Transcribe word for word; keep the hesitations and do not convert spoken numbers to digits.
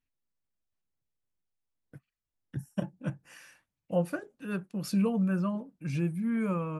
En fait, heu, pour ce genre de maison, j'ai vu, heu,